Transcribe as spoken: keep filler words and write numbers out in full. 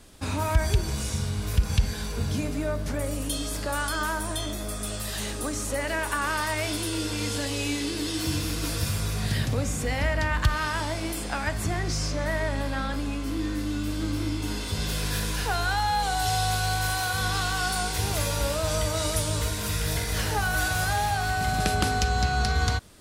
We give your praise, God. We set our eyes on you. We set our eyes, our attention on you. Oh.